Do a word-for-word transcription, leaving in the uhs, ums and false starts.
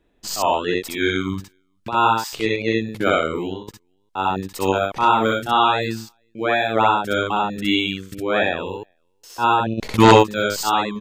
Solitude, basking in gold, and to a paradise where Adam and Eve dwell. Thank goodness I'm